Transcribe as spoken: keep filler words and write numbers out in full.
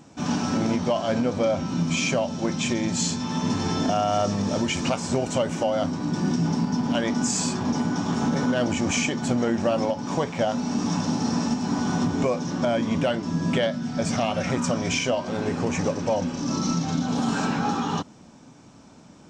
And then you've got another shot which is um, which is classed as auto fire, and it's it enables your ship to move around a lot quicker, but uh, you don't get as hard a hit on your shot, and then of course you've got the bomb.